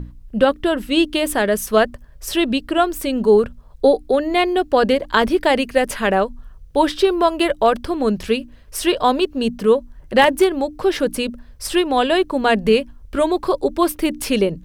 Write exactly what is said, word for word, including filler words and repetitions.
Doctor V K Saraswat, Shri Vikram Singh Gour ও অন্যান্য পদের আধিকারিকরা ছাড়াও পশ্চিমবঙ্গের অর্থমন্ত্রী শ্রী অমিত মিত্র, রাজ্যের মুখ্য সচিব শ্রী মলয় কুমার দে প্রমুখ উপস্থিত ছিলেন।